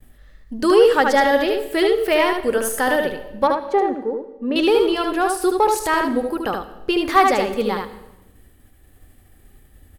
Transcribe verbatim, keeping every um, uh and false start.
ଦୁଇ ହଜାରରେ ଫିଲ୍ମଫେୟାର ପୁରସ୍କାରରେ ବଚ୍ଚନଙ୍କୁ ମିଲେନିୟମର ସୁପରଷ୍ଟାର ମୁକୁଟ ପିନ୍ଧାଯାଇଥିଲା ।